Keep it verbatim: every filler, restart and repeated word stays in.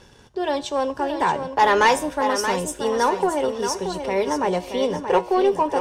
durante o ano calendário. Para mais informações e não correr o risco de cair na malha fina, procure um contador.